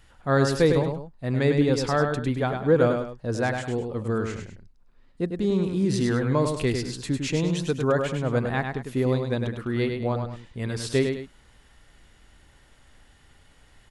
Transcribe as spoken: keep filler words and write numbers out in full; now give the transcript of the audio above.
are as fatal and may be as hard to be got rid of as actual aversion. It being easier in most cases to change the direction of an active feeling than to create one in a state